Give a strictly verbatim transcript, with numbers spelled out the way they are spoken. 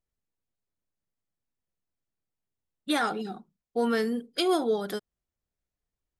要要，我们因为我的